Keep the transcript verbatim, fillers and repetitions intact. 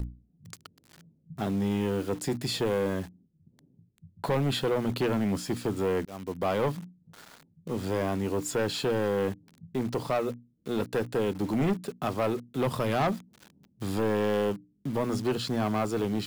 אני רציתי שכל מי שלא מכיר, אני מוסיף את זה גם בביוב, ואני רוצה שאם תוכל לתת דוגמית, אבל לא חייב, ובוא נסביר שנייה מה זה למי